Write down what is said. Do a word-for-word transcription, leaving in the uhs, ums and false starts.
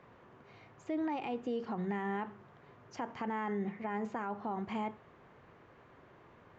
ซึ่งใน ไอ จี ของนาฟ ฉัตรนันท์ หลานสาวของแพท